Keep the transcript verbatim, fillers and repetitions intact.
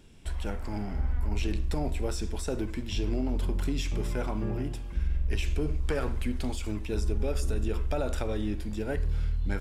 En tout cas, quand, quand j'ai le temps, tu vois, c'est pour ça, depuis que j'ai mon entreprise, je peux faire à mon rythme et je peux perdre du temps sur une pièce de bœuf, c'est-à-dire pas la travailler tout direct, mais